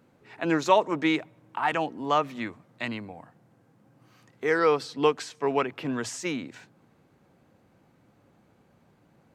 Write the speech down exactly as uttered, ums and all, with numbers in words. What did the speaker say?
And the result would be, I don't love you anymore. Eros looks for what it can receive.